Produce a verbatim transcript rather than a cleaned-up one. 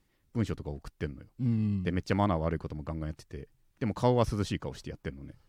文章とか送ってんのよ、うん、でめっちゃマナー悪いこともガンガンやってて、でも顔は涼しい顔してやってんのね。